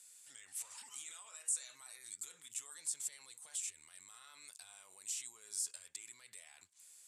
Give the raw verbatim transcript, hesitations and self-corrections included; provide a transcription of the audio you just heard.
name from? You know, that's uh, my good Jorgensen family question. My mom, uh, when she was uh, dating my dad,